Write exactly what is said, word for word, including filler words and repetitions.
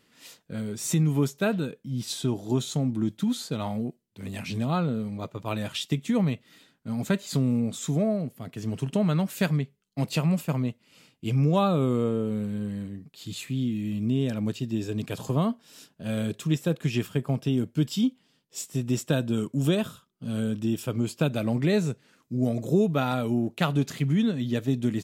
Euh, ces nouveaux stades, ils se ressemblent tous. Alors, de manière générale, on va pas parler architecture, mais euh, en fait, ils sont souvent, enfin quasiment tout le temps maintenant, fermés, entièrement fermés. Et moi, euh, qui suis né à la moitié des années quatre-vingts, euh, tous les stades que j'ai fréquentés euh, petits, c'était des stades ouverts, euh, des fameux stades à l'anglaise, où en gros, bah, au quart de tribune, il y avait de